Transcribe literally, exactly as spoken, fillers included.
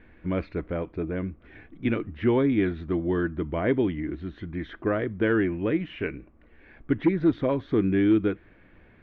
must have felt to them. You know, joy is the word the Bible uses to describe their elation. But Jesus also knew that